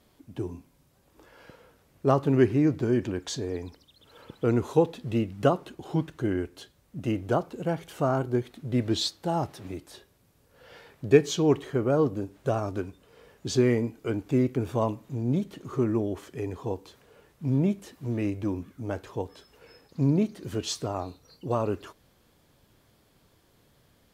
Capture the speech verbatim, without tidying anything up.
doen. Laten we heel duidelijk zijn. Een God die dat goedkeurt, die dat rechtvaardigt, die bestaat niet. Dit soort gewelddaden zijn een teken van niet geloof in God, niet meedoen met God, niet verstaan waar het